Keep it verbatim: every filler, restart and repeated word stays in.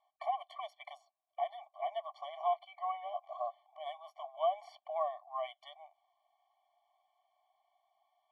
kind of a twist because I didn't, I never played hockey growing up, uh-huh. but it was the one sport where I didn't